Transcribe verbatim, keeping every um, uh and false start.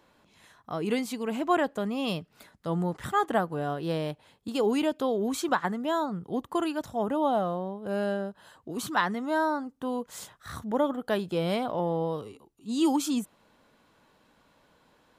어, 이런 식으로 해버렸더니 너무 편하더라고요. 예. 이게 오히려 또 옷이 많으면 옷 고르기가 더 어려워요. 예. 옷이 많으면 또, 아, 뭐라 그럴까, 이게, 어, 이 옷이 있